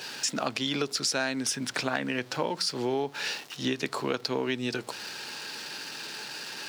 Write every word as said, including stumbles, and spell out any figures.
ein bisschen agiler zu sein. Es sind kleinere Talks, wo jede Kuratorin, jeder